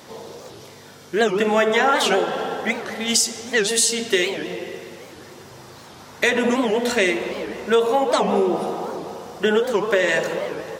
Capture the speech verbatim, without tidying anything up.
Le témoignage du Christ ressuscité est de nous montrer le grand amour de notre Père